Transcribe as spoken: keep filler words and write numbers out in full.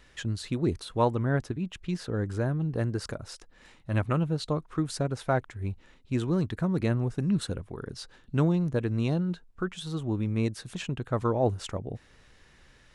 He waits while the merits of each piece are examined and discussed, and if none of his stock proves satisfactory, he is willing to come again with a new set of wares, knowing that in the end, purchases will be made sufficient to cover all his trouble.